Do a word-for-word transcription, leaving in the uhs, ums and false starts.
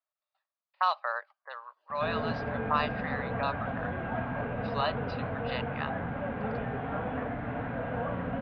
Calvert, the Royalist Repatriary governor, fled to Virginia.